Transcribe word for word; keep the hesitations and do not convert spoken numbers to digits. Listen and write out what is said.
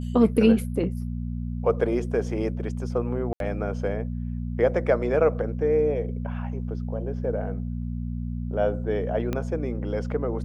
O Híjole. tristes. O tristes, sí, tristes son muy buenas, ¿eh? Fíjate que a mí de repente, ay, pues ¿cuáles serán? Las de, hay unas en inglés que me gustan